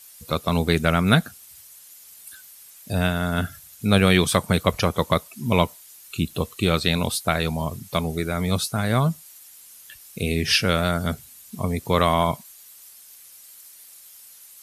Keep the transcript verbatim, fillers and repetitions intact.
a tanúvédelemnek. Nagyon jó szakmai kapcsolatokat alakított ki az én osztályom a tanúvédelmi osztállyal, és amikor a